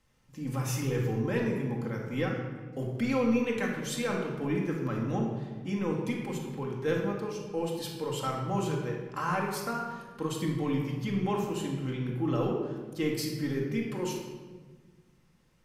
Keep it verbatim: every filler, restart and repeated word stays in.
τη βασιλευωμένη δημοκρατία, οποίον είναι κατ' ουσίαν το πολίτευμα ημών, είναι ο τύπος του πολιτεύματος ώστις προσαρμόζεται άριστα προς την πολιτική μόρφωση του ελληνικού λαού και εξυπηρετεί προς